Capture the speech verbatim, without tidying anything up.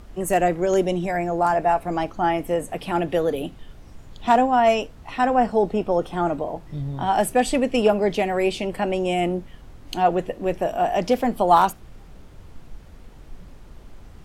things that I've really been hearing a lot about from my clients is accountability. How do I how do I hold people accountable, mm-hmm. uh, especially with the younger generation coming in uh, with with a, a different philosophy?